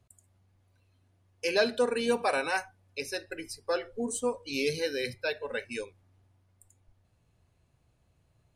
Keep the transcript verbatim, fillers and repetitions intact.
El Alto río Paraná es el principal curso y eje de esta ecorregión.